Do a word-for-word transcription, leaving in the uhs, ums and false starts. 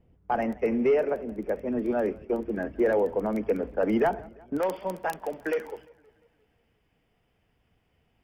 para entender las implicaciones de una decisión financiera o económica en nuestra vida no son tan complejos.